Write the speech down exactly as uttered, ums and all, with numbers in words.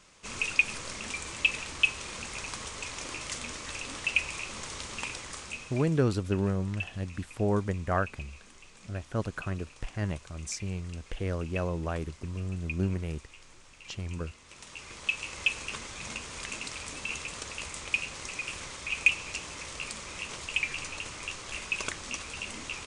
The windows of the room had before been darkened, and I felt a kind of panic on seeing the pale yellow light of the moon illuminate the chamber.